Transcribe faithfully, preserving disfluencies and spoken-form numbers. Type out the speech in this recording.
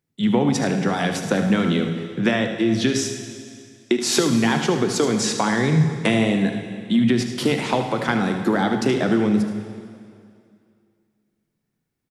you've always had a drive since I've known you that is just, it's so natural, but so inspiring. And you just can't help but kind of like gravitate everyone's